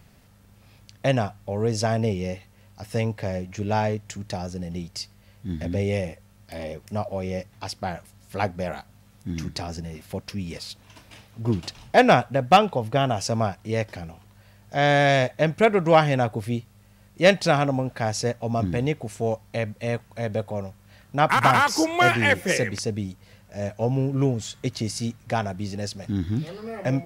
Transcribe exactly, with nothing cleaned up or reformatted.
ena or resign ye I think uh, July two thousand eight mm-hmm. ebe ye uh, na oye aspire flag bearer mm-hmm. two thousand eight for two years. Good. Ena the Bank of Ghana sama ye kano eh empredo do ahena Kofi yentra hanom nka se omampani kofo ebekono na banks sebi sebi eh omu loans H A C Ghana businessmen mm-hmm.